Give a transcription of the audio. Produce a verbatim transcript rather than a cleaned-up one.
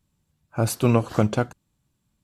Hast du noch Kontakt?